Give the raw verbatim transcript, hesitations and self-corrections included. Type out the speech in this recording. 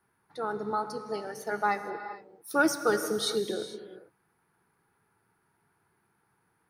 On the multiplayer survival first person shooter.